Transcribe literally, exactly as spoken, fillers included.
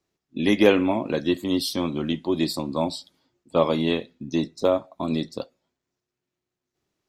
Légalement, la définition de l'hypodescendance variait d'État en État.